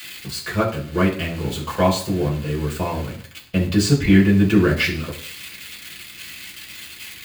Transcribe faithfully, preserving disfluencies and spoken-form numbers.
was cut at right angles across the one they were following, and disappeared in the direction of